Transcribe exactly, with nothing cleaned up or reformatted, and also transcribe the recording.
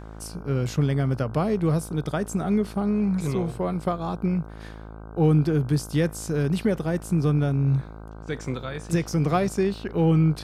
äh, schon länger mit dabei. Du hast mit dreizehn angefangen, hast genau. du vorhin verraten. Und äh, bist jetzt äh, nicht mehr dreizehn, sondern sechsunddreißig. sechsunddreißig und